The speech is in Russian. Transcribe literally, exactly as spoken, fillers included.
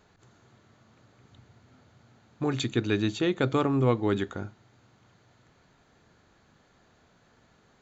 мультики для детей которым два годика